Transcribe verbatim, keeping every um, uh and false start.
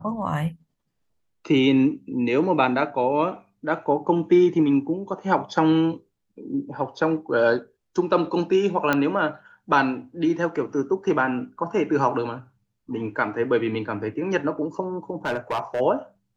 có ngoại. Thì nếu mà bạn đã có đã có công ty thì mình cũng có thể học trong học trong uh, trung tâm công ty, hoặc là nếu mà bạn đi theo kiểu tự túc thì bạn có thể tự học được mà. Mình cảm thấy bởi vì mình cảm thấy tiếng Nhật nó cũng không không phải là quá khó ấy.